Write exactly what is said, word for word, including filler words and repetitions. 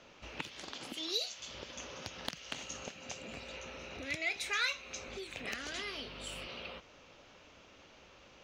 See? Wanna try? He's nice.